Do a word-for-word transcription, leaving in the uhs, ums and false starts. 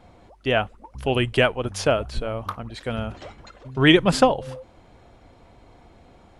yeah, fully get what it said, so I'm just gonna read it myself.